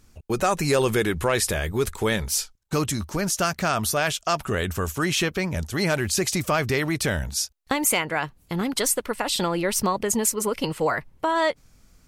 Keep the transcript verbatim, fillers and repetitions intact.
without the elevated price tag with Quince. Go to quince.com slash upgrade for free shipping and three sixty-five day returns. I'm Sandra, and I'm just the professional your small business was looking for. But